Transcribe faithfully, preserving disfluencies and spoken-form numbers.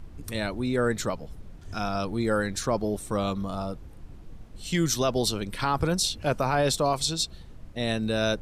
yeah, we are in trouble. Uh, we are in trouble from uh, huge levels of incompetence at the highest offices, and uh,